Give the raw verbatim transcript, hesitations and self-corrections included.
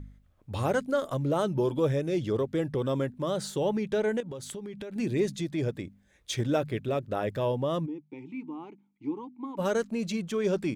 ભારતના અમલાન બોર્ગોહેને યુરોપિયન ટુર્નામેન્ટમાં સો મીટર અને બસો મીટરની રેસ જીતી હતી. છેલ્લા કેટલાક દાયકાઓમાં મેં પહેલીવાર યુરોપમાં ભારતની જીત જોઈ હતી.